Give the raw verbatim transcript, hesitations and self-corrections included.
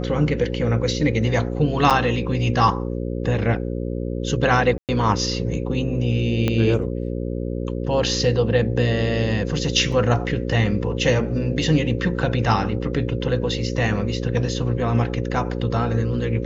l'altro, anche perché è una questione che deve accumulare liquidità per superare quei massimi, quindi Vero. forse dovrebbe forse ci vorrà più tempo, cioè mh, bisogno di più capitali proprio in tutto l'ecosistema, visto che adesso proprio la market cap totale del mondo delle